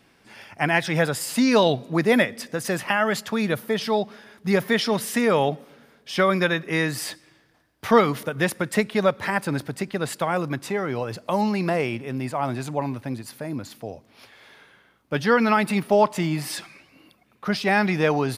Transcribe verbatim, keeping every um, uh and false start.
and actually has a seal within it that says Harris Tweed, official, the official seal, showing that it is proof that this particular pattern, this particular style of material is only made in these islands. This is one of the things it's famous for. But during the nineteen forties, Christianity there was